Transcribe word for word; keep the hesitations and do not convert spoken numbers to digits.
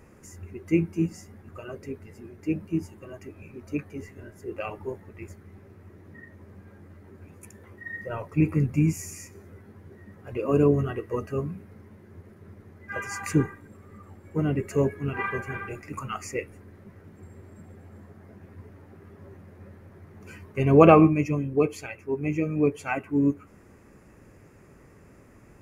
If you take this, you cannot take this. If you take this, you cannot take. If you take this, you cannot take. I'll go for this. Then I'll click on this, and the other one at the bottom. That is two. One at the top, one at the bottom. Then click on accept. Then what are we measuring? Website. We're measuring website. We'll